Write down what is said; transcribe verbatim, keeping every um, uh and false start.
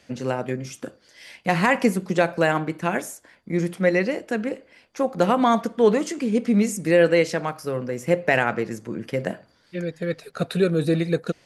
yardımcılığa dönüştü. Ya herkesi kucaklayan bir tarz yürütmeleri tabii çok daha mantıklı oluyor. Çünkü hepimiz bir arada yaşamak zorundayız. Hep beraberiz bu ülkede. Evet, evet, katılıyorum, özellikle